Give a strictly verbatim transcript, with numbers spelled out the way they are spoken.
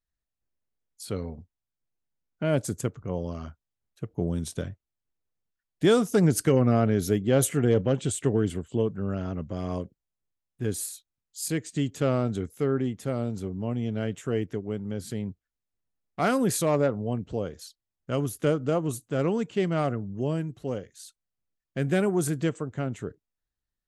So that's uh, a typical, uh, typical Wednesday. The other thing that's going on is that yesterday, a bunch of stories were floating around about this sixty tons or thirty tons of ammonium nitrate that went missing. I only saw that in one place. That was, that, that was, that only came out in one place. And then it was a different country.